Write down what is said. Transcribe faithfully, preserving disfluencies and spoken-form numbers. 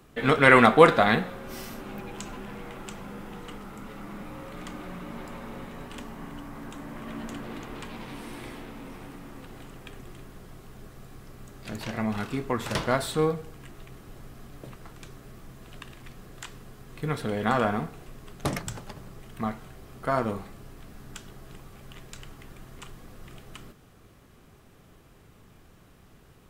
No, no era una puerta, ¿eh? Cerramos aquí por si acaso. Aquí no se ve nada, ¿no? Marcado.